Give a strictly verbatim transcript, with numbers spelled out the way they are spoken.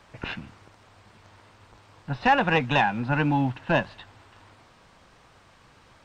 Action. The salivary glands are removed first.